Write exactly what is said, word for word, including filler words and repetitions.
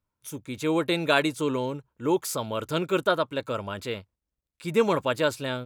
चुकीचे वटेन गाडी चलोवन लोक समर्थन करतात आपल्या कर्माचें. कितें म्हणपाचें असल्यांक?